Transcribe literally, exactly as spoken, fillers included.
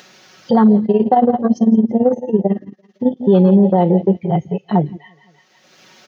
La mujer va lujosamente vestida y tiene modales de clase alta.